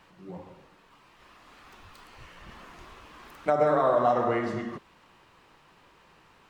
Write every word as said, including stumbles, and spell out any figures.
woman. Now, there are a lot of ways we